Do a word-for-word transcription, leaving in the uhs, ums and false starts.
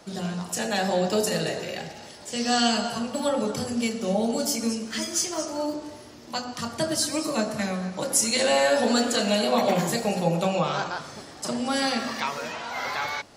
真係好多謝你哋啊！ 제가 광동어를 못하는 게 너무 지금 한심하고 막 답답해 죽을 것 같아요. 我自己咧好穩陣啊，因為我唔識講廣東話。 정말